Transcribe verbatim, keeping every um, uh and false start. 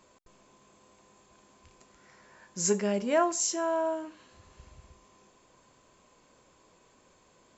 загорелся